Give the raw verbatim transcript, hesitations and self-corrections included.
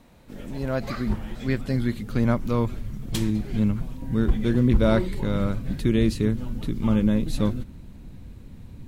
You know, I think we we have things we could clean up, though. We, you know, we're they're going to be back uh, in two days here, two, Monday night, so